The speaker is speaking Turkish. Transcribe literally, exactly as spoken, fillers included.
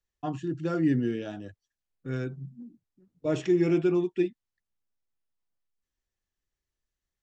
hamsili pilav yemiyor yani. E, Başka yöreden olup da